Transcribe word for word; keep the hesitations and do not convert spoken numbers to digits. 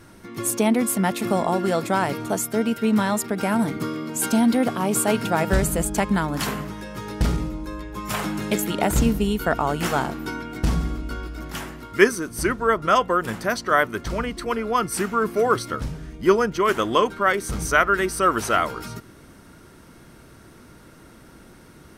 Standard symmetrical all-wheel drive plus thirty-three miles per gallon. Standard EyeSight driver assist technology. It's the S U V for all you love. Visit Subaru of Melbourne and test drive the twenty twenty-one Subaru Forester. You'll enjoy the low price and Saturday service hours.